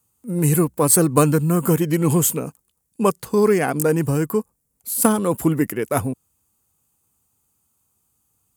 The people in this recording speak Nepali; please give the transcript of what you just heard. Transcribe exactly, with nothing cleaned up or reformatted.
मेरो पसल बन्द नगरिदिनुहोस् न। म थोरै आम्दानी भएको सानो फुल विक्रेता हुँ।